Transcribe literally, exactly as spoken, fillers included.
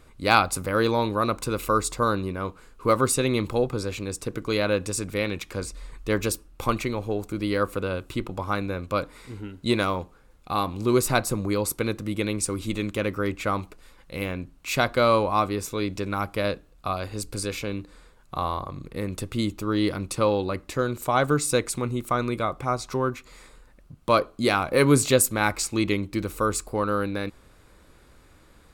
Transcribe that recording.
yeah, it's a very long run up to the first turn. You know, whoever's sitting in pole position is typically at a disadvantage because they're just punching a hole through the air for the people behind them. But, mm-hmm. you know, um, Lewis had some wheel spin at the beginning, so he didn't get a great jump. And Checo obviously did not get uh, his position um, into P three until like turn five or six when he finally got past George. But, yeah, it was just Max leading through the first corner, and then